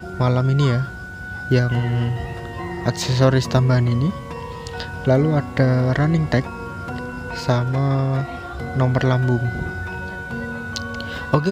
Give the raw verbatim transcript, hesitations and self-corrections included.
malam ini ya, yang aksesoris tambahan ini. Lalu ada running tag sama nomor lambung. Oke,